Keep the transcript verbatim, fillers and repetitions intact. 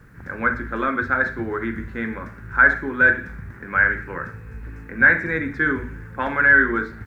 and went to Columbus High School, where he became a high school legend in Miami, Florida. In nineteen eighty-two, Paul Mainieri was